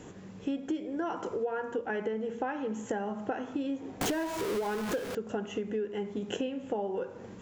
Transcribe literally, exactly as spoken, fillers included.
He did not want to identify himself but he just wanted to contribute and he came forward